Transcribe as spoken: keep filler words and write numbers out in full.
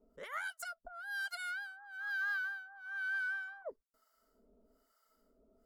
It's a party!